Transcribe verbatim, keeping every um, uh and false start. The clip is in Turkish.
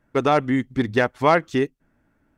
O kadar büyük bir gap var ki